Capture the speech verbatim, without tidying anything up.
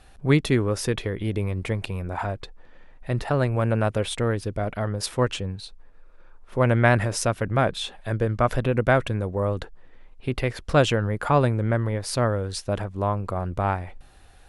We two will sit here eating and drinking in the hut, and telling one another stories about our misfortunes. For when a man has suffered much, and been buffeted about in the world, he takes pleasure in recalling the memory of sorrows that have long gone by.